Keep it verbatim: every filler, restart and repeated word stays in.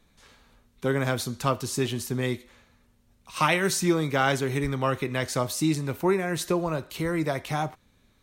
They're going to have some tough decisions to make. Higher ceiling guys are hitting the market next offseason. The 49ers still want to carry that cap